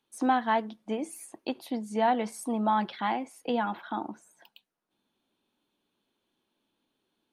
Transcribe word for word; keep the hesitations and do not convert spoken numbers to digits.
Smaragdis étudia le cinéma en Grèce et en France.